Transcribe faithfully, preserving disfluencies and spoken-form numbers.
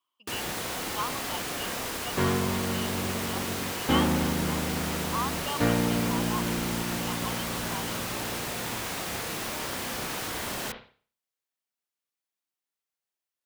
ಗೆ ಕಾಮಗಾರಿಗೆ ಪ್ರಧಾನಮಂತ್ರಿ ಆಂಧ್ರ ವಂದೇ